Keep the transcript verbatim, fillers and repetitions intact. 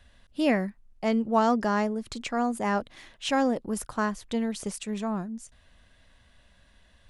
Here, and while Guy lifted Charles out, Charlotte was clasped in her sister's arms.